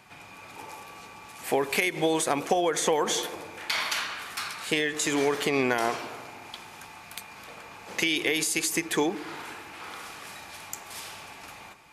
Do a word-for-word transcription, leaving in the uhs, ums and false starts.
For cables and power source, here it is working in a T A sixty-two.